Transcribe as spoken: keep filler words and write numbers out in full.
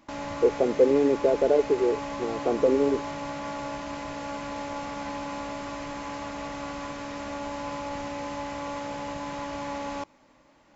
तो कंपनियों ने क्या करा कि जो कंपनी